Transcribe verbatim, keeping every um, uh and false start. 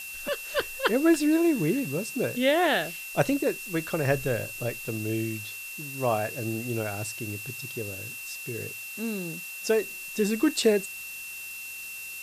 It was really weird, wasn't it? Yeah. I think that we kind of had the like the mood right, and you know, asking a particular spirit. Mm. So there's a good chance